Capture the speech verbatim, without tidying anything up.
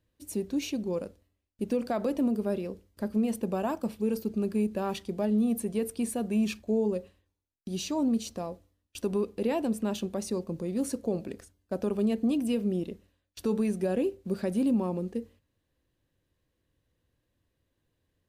цветущий город. И только об этом и говорил, как вместо бараков вырастут многоэтажки, больницы, детские сады, школы. Еще он мечтал, чтобы рядом с нашим поселком появился комплекс, которого нет нигде в мире, чтобы из горы выходили мамонты,